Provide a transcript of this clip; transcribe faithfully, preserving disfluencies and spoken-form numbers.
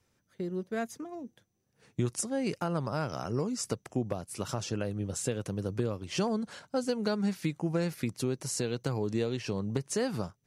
חירות ועצמאות. יוצרי אלם ערה לא הסתפקו בהצלחה שלהם עם הסרט המדבר הראשון, אז הם גם הפיקו והפיצו את הסרט ההודי הראשון בצבע.